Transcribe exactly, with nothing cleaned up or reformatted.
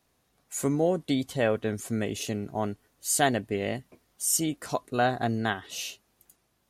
For more detailed information on Senebier, see Cutler and Nash.